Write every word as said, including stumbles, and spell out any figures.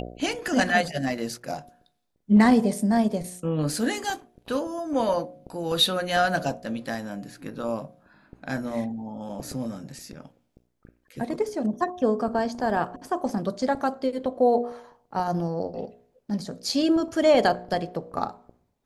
変化がないじゃないですか。ないです、ないです。うん、それがどうも、こう、性に合わなかったみたいなんですけど、あの、そうなんですよ。あ結構。れですよね、さっきお伺いしたら、朝子さん、どちらかっていうと、こう、あの、なんでしょう、チームプレーだったりとか、